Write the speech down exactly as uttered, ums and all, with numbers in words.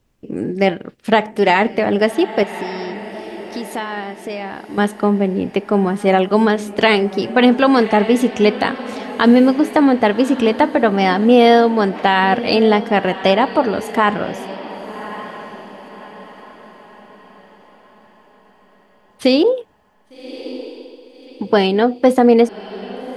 de fracturarte o algo así, pues sí, quizá sea más conveniente como hacer algo más tranqui. Por ejemplo, montar bicicleta. A mí me gusta montar bicicleta, pero me da miedo montar en la carretera por los carros. ¿Sí? Bueno, pues también es